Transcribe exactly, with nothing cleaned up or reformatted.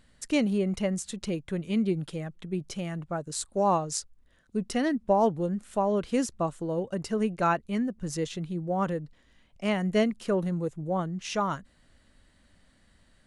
Skin he intends to take to an Indian camp to be tanned by the squaws. Lieutenant Baldwin followed his buffalo until he got in the position he wanted, and then killed him with one shot.